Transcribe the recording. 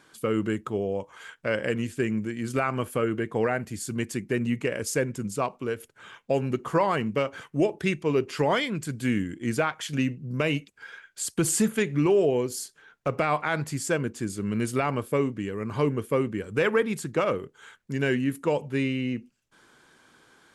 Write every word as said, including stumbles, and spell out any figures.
phobic or uh, anything that is Islamophobic or anti-Semitic, then you get a sentence uplift on the crime. But what people are trying to do is actually make specific laws about anti-Semitism and Islamophobia and homophobia. They're ready to go. You know, you've got the